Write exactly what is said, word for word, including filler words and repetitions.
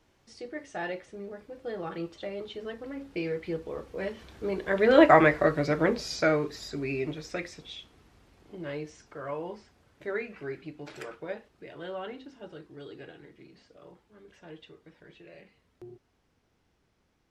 Super excited because I'm going to be working with Leilani today, and she's like one of my favorite people to work with. I mean, I really like all my coworkers. Everyone's so sweet and just like such nice girls. Very great people to work with. But yeah, Leilani just has like really good energy, so I'm excited to work with her today.